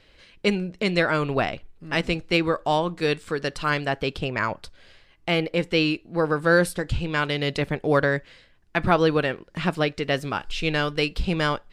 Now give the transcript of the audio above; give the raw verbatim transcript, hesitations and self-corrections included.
in in their own way. Mm. I think they were all good for the time that they came out. And if they were reversed or came out in a different order, I probably wouldn't have liked it as much. You know, they came out